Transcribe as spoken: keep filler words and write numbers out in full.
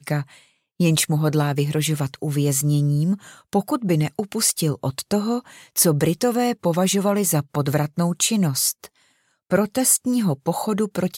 jenž mu hodlá vyhrožovat uvězněním, pokud by neupustil od toho, co Britové považovali za podvratnou činnost, protestního pochodu proti